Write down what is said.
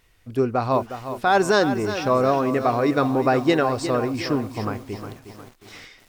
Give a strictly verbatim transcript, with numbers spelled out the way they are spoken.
عبدالبها فرزند شارع آیین بهایی و مبین آثار ایشون کمک بگیرید.